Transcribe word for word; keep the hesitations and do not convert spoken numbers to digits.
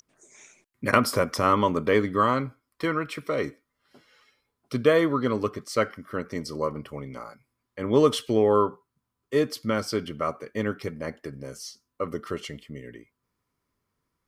Now it's that time on the Daily Grind to enrich your faith. Today we're going to look at Second Corinthians eleven twenty-nine, and we'll explore its message about the interconnectedness of the Christian community.